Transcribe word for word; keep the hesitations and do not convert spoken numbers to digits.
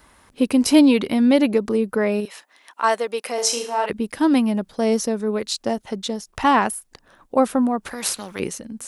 He continued immitigably grave, either because he thought it becoming in a place over which death had just passed, or for more personal reasons.